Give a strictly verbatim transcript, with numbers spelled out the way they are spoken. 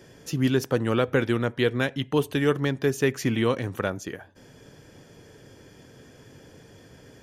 Civil española perdió una pierna y posteriormente se exilió en Francia.